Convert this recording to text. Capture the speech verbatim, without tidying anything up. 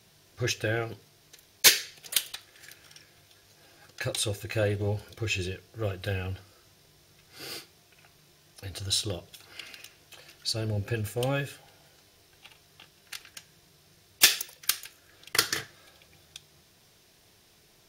push down, cuts off the cable, pushes it right down into the slot. Same on pin five.